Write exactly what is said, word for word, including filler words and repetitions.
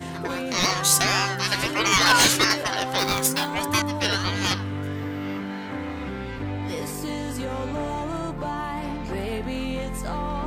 This is your lullaby, baby, it's all